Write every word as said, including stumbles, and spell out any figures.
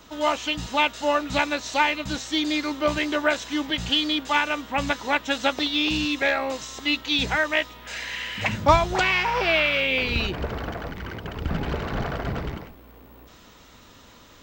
Washing platforms on the side of the Sea Needle building to rescue Bikini Bottom from the clutches of the evil, sneaky hermit. Away!